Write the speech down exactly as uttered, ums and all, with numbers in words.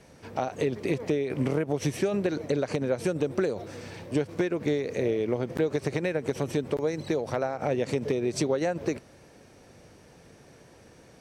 a el, este, reposición del, en la generación de empleo. Yo espero que eh, los empleos que se generan, que son ciento veinte, ojalá haya gente de Chiguayante.